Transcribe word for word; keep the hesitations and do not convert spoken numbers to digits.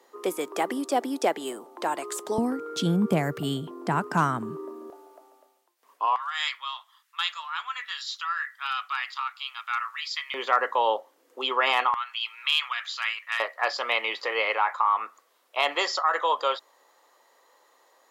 Visit w w w dot explore gene therapy dot com. All right. Well, Michael, I wanted to start uh, by talking about a recent news article we ran on the main website at s m a news today dot com. And this article goes